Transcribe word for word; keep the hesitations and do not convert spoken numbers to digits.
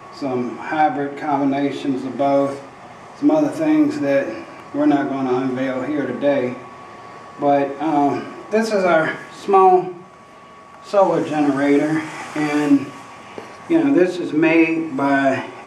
some hybrid combinations of both, some other things that we're not going to unveil here today. But um, this is our small solar generator, and you know, this is made by